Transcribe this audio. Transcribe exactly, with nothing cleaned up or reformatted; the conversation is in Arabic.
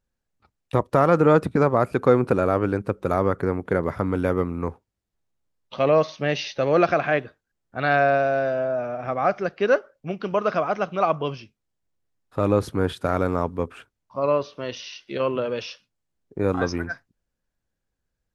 طب تعالى دلوقتي كده ابعت لي قائمة الالعاب اللي انت بتلعبها كده، ممكن ابقى احمل لعبة منه. خلاص ماشي. طب اقول لك على حاجه، انا هبعت لك كده، ممكن برضك هبعت لك نلعب ببجي. خلاص ماشي، تعالى نلعب ببجي. خلاص ماشي، يلا يا باشا. يلا عايز بينا. حاجه؟